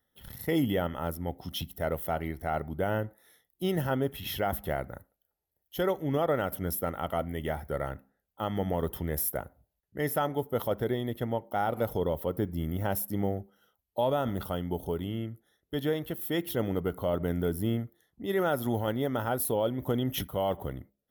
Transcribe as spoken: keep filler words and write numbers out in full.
خیلی هم از ما کوچیکتر و فقیرتر بودن این همه پیشرفت کردن. چرا اونا رو نتونستن عقب نگه دارن اما ما رو تونستن؟ میثم گفت به خاطر اینه که ما غرق خرافات دینی هستیم و آبم میخوایم بخوریم. به جای اینکه فکرمون رو به کار بندازیم میریم از روحانی محل سوال میکنیم چی کار کنیم.